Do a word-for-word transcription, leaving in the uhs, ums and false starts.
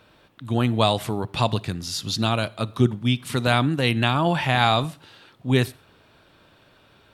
going well for Republicans. This was not a, a good week for them. They now have, with